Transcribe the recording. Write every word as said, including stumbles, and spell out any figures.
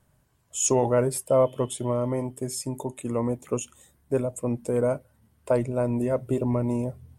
Su hogar estaba a aproximadamente cinco kilómetros de la frontera Tailandia-Birmania.